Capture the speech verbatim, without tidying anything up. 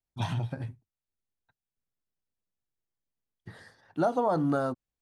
لا طبعا.